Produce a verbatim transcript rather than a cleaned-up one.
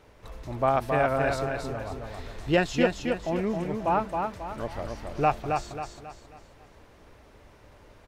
On va faire, va faire cette couleur. Bien sûr, bien sûr on n'ouvre pas, pas la face. La face.